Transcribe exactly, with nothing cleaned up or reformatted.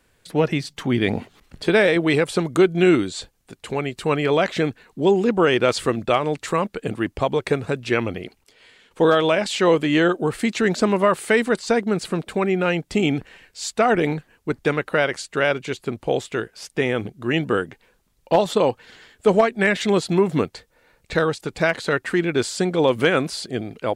what he's tweeting. Today, we have some good news. The twenty twenty election will liberate us from Donald Trump and Republican hegemony. For our last show of the year, we're featuring some of our favorite segments from twenty nineteen, starting with Democratic strategist and pollster Stan Greenberg. Also, the white nationalist movement. Terrorist attacks are treated as single events in El